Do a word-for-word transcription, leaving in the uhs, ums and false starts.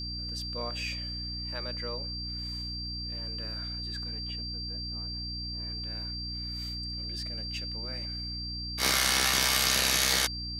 This Bosch hammer drill, and uh, I just got to chip a bit on, and uh, I'm just going to chip away.